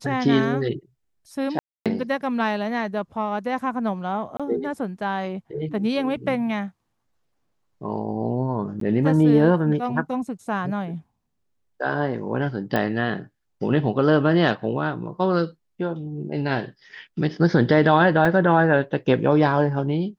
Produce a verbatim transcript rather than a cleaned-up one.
ใช่มันกินะนเลยซื้อหใช่มื่นก็ได้กำไรแล้วเนี่ยเดี๋ยวพอได้ค่าขนมแล้วเออน่าสนใจเอ๊ะแต่นี้ยังไม่เป็นไงอ๋อเดี๋ยวนี้มันมีถ้าจะซื้อเยอะมันมีต้องแอปต้องศึกษาหน่อยได้ผมว่าน่าสนใจนะผมเนี่ยผมก็เริ่มแล้วเนี่ยผมว่ามันก็เลยคิดว่าไม่น่าไม่ไม่สนใจดอยดอยก็ดอยแต่แต่เก็บยาวๆเลยคราวนี้